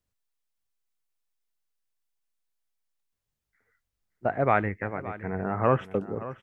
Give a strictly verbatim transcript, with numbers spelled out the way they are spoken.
لا عيب عليك، عيب عليك، انا هرشتك برضه.